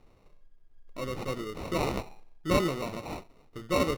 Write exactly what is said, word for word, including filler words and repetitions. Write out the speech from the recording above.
على الطريق الصعب. يلا بقى ازداد